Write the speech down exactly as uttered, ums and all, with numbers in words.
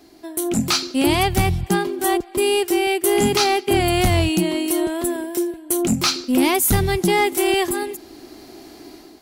समझ दे हम